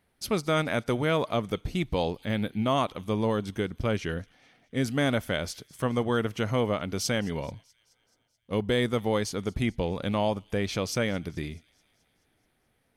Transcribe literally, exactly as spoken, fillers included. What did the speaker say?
this was done at the will of the people, and not of the Lord's good pleasure, is manifest from the word of Jehovah unto Samuel. Obey the voice of the people in all that they shall say unto thee.